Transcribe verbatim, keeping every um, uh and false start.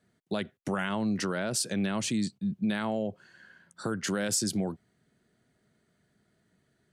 like brown dress, and now she's now her dress is more